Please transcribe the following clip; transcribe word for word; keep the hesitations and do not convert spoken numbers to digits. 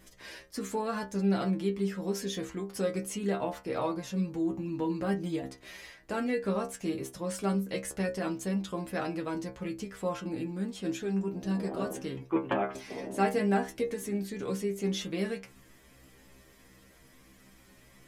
Zuvor hatten angeblich russische Flugzeuge Ziele auf georgischem Boden bombardiert. Daniel Grodzki ist Russlands Experte am Zentrum für angewandte Politikforschung in München. Schönen guten Tag, Herr Grodzki. Guten Tag. Seit der Nacht gibt es in Südossetien schwere